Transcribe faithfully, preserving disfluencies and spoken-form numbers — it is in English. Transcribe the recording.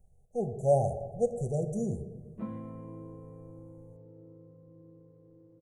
Oh God, what could I do?